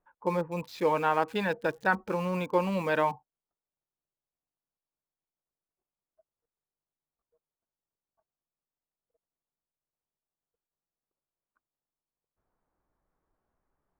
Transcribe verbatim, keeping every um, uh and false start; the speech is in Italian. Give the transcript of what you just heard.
Come funziona? Alla fine c'è sempre un unico numero?